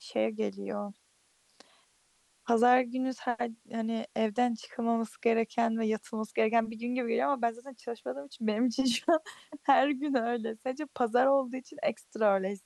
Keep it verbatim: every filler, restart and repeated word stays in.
şey geliyor. Pazar günü her, hani evden çıkamaması gereken ve yatılması gereken bir gün gibi geliyor ama ben zaten çalışmadığım için benim için şu an her gün öyle. Sadece pazar olduğu için ekstra öyle